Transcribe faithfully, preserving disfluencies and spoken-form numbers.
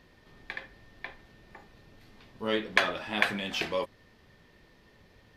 right about a half an inch above.